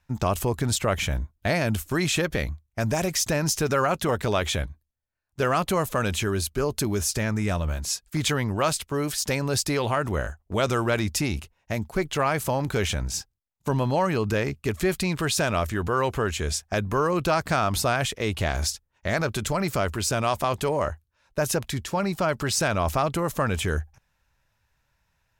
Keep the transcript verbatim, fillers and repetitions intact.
thoughtful construction, and free shipping. And that extends to their outdoor collection. Their outdoor furniture is built to withstand the elements, featuring rust-proof stainless steel hardware, weather-ready teak, and quick-dry foam cushions. For Memorial Day, get fifteen percent off your Burrow purchase at burrow.com slash ACAST and up to twenty-five percent off outdoor. That's up to twenty-five percent off outdoor furniture